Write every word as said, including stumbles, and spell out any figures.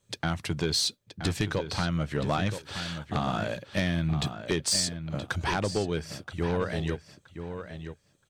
after this difficult time of your life, uh, and it's uh, compatible with your and your your and your